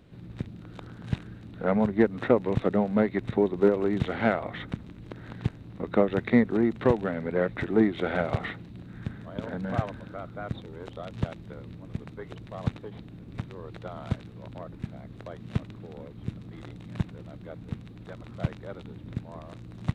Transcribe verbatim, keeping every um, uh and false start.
I'm going to get in trouble if I don't make it before the bell leaves the house, because I can't reprogram it after it leaves the house. My only and, uh, problem about that, sir, is I've got uh, one of the biggest politicians in Missouri died of a heart attack fighting our cause in a meeting, and then I've got the Democratic editors tomorrow.